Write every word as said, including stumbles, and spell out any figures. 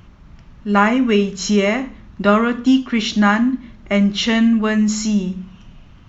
Lai Weijie Dorothy Krishnan and Chen Wen Hsi